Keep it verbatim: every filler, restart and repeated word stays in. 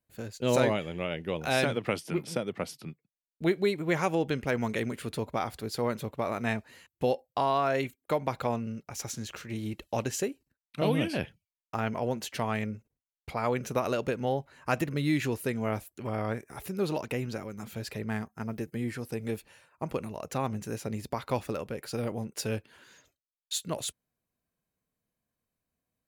first. Oh, so, all right then, right, go on. Um, set the precedent. We, set the precedent. We we we have all been playing one game, which we'll talk about afterwards. So I won't talk about that now. But I've gone back on Assassin's Creed Odyssey. Oh, oh nice. yeah. Um, I want to try and plow into that a little bit more. I did my usual thing where I where I, I think there was a lot of games out when that first came out, and I did my usual thing of I'm putting a lot of time into this. I need to back off a little bit because I don't want to not